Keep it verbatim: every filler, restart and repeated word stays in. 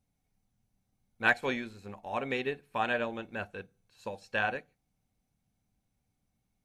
Maxwell uses an automated finite element method to solve static,